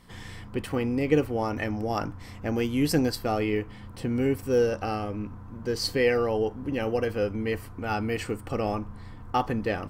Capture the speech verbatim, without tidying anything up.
between negative one and one, and we're using this value to move the um, the sphere, or you know whatever mesh, uh, mesh we've put on, up and down.